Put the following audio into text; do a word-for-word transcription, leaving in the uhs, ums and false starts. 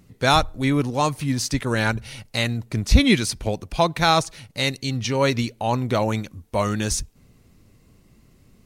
But we would love for you to stick around and continue to support the podcast and enjoy the ongoing bonus